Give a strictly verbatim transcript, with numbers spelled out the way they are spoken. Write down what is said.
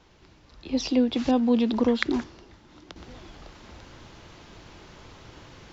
если у тебя будет грустно